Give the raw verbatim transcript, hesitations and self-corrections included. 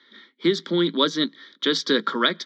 His point wasn't just to correct